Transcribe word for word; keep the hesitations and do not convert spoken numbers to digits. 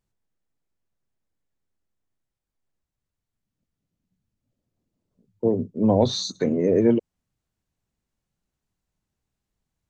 Pues, no sé,